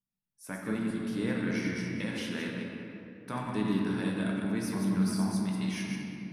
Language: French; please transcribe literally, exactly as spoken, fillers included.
Sa coéquipière, le juge Herschler, tente d'aider Dredd à prouver son innocence mais échoue.